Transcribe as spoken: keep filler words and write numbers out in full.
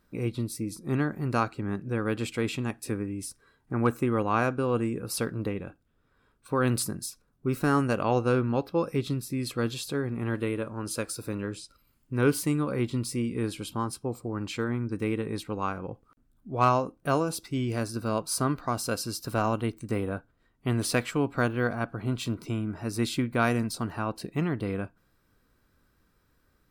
agencies enter and document their registration activities and with the reliability of certain data. For instance, we found that although multiple agencies register and enter data on sex offenders, no single agency is responsible for ensuring the data is reliable. While L S P has developed some processes to validate the data, and the Sexual Predator Apprehension Team has issued guidance on how to enter data,